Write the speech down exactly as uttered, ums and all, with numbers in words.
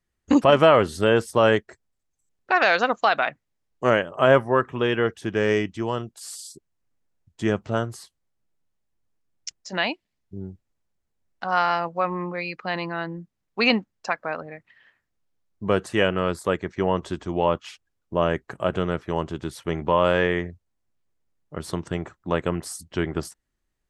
Five hours. It's like Five hours. That'll fly by. All right. I have work later today. Do you want? Do you have plans tonight? Mm. Uh, when were you planning on? We can talk about it later. But yeah, no, it's like if you wanted to watch, like I don't know if you wanted to swing by or something. Like I'm doing this